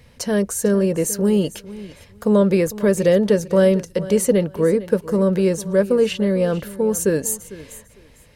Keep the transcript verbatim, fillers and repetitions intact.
attacks earlier this week. Colombia's president has blamed a dissident group of Colombia's Revolutionary Armed Forces